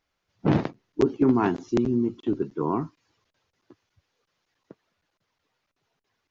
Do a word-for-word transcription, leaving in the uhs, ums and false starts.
Would you mind seeing me to the door?